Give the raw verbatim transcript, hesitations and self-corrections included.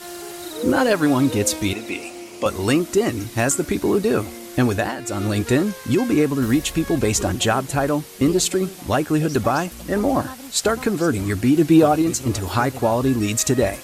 Not everyone gets B two B, but LinkedIn has the people who do. And with ads on LinkedIn, you'll be able to reach people based on job title, industry, likelihood to buy, and more. Start converting your B two B audience into high-quality leads today